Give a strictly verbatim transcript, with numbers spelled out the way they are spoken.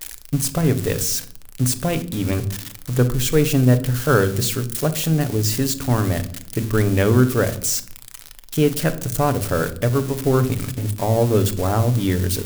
In spite of this, in spite even of the persuasion that to her this reflection that was his torment could bring no regrets, he had kept the thought of her ever before him in all those wild years of